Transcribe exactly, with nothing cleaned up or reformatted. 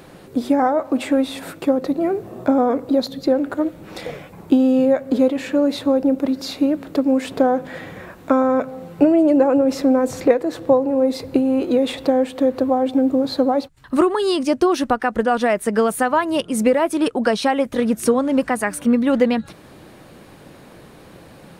Я учусь в Кётане, я студентка, и я решила сегодня прийти, потому что ну, мне недавно восемнадцать лет исполнилось, и я считаю, что это важно голосовать. В Румынии, где тоже пока продолжается голосование, избирателей угощали традиционными казахскими блюдами.